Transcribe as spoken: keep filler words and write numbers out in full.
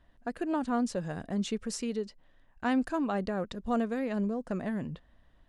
I could not answer her, and she proceeded, I am come, I doubt, upon a very unwelcome errand.